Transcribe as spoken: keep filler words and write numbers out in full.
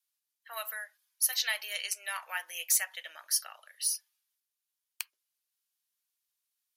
However, such an idea is not widely accepted among scholars.